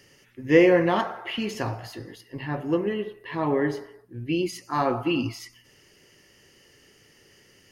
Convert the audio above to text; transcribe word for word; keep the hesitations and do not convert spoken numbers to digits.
They are not peace officers and have limited powers vis-a-vis